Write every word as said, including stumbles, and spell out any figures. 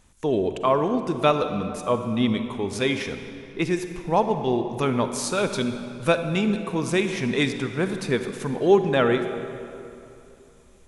thought are all developments of mnemic causation. It is probable, though not certain, that mnemic causation is derivative from ordinary